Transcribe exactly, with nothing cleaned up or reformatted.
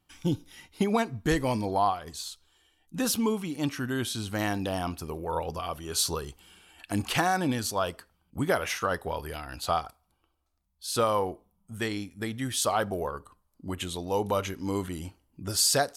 He, he went big on the lies. This movie introduces Van Damme to the world, obviously. And Cannon is like, we got to strike while the iron's hot. So they they do Cyborg, which is a low-budget movie. The set